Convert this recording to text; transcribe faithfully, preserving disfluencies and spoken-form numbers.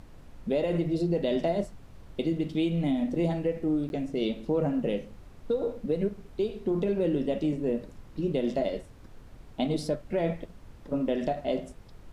Whereas if you see the delta S, it is between uh, three hundred to, you can say, four hundred. So when you take total value, that is the P delta S, and you subtract from delta H,